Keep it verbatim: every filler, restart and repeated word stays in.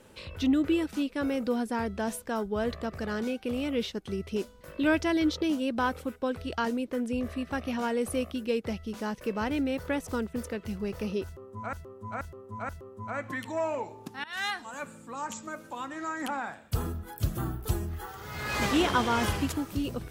जनूबी अफ्रीका में दो हज़ार दस का वर्ल्ड कप कराने के लिए रिश्वत ली थी। लोरेटा लिंच ने ये बात फुटबॉल की आलमी तंजीम फीफा के हवाले से की गई तहकीकात के बारे में प्रेस कॉन्फ्रेंस करते हुए कही। ए, ए, ए, ए, पिको, अरे फ्लाश में पानी नहीं है। ये आवाज पिको की